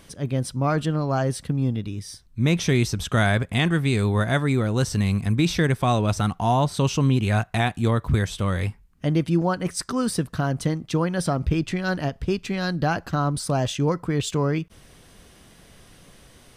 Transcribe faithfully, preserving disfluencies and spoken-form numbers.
against marginalized communities. Make sure you subscribe and review wherever you are listening, and be sure to follow us on all social media at Your Queer Story. And if you want exclusive content, join us on Patreon at patreon.com slash yourqueerstory.